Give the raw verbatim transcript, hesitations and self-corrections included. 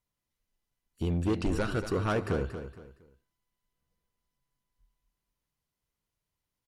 Ihm wird die Sache zu heikel.